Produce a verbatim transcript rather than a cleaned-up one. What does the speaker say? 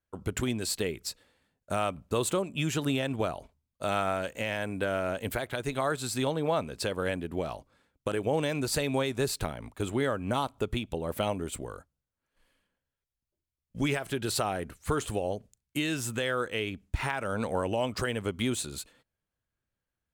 between the states. Uh, those don't usually end well. Uh, and uh, in fact, I think ours is the only one that's ever ended well. But it won't end the same way this time because we are not the people our founders were. We have to decide, first of all, is there a pattern or a long train of abuses?